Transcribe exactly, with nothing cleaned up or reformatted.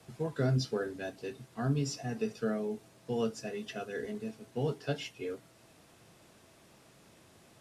Before guns were invented, armies had to throw bullets at each other, and if a bullet touched you...